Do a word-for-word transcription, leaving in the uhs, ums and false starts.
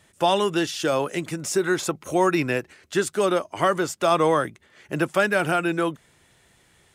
Follow this show and consider supporting it. Just go to harvest dot org. And to find out how to know